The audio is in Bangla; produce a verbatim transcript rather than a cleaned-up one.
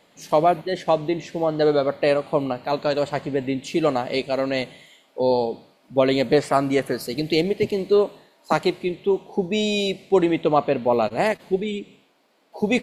সবার যে সব দিন সমান যাবে ব্যাপারটা এরকম না। কালকে হয়তো সাকিবের দিন ছিল না, এই কারণে ও বোলিংয়ে বেশ রান দিয়ে ফেলছে। কিন্তু এমনিতে কিন্তু সাকিব কিন্তু খুবই পরিমিত মাপের বলার, হ্যাঁ খুবই খুবই